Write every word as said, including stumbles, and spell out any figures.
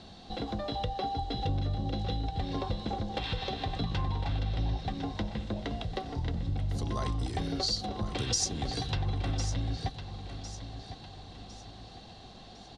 For light years, I've been seeing it.